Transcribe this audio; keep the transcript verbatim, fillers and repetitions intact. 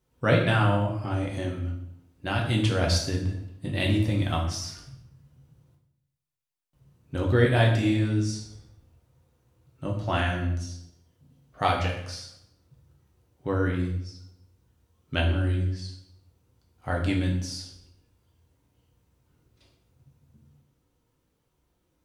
Right now, I am not interested in anything else. No great ideas, no plans, projects, worries, memories, arguments.